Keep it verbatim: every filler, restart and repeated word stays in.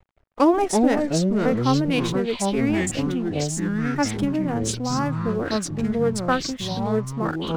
Only Smiths, by a combination of experience and genius, has given us live boards in Lord's partnership, Lord's Mark.